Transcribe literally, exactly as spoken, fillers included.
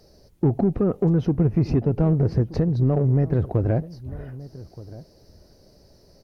Ocupa una superfície total de set-cents nou metres quadrats.